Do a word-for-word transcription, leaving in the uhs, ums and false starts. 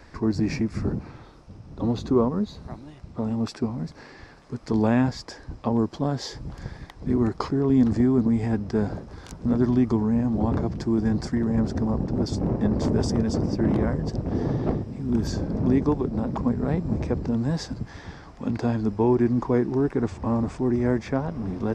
towards these sheep for almost two hours? Probably. Probably almost two hours. But the last hour plus, they were clearly in view, and we had uh, another legal ram walk up to it, then three rams come up to us and investigate us at thirty yards. He was legal, but not quite right, and we kept on this. And one time the bow didn't quite work at a, on a forty yard shot, and we let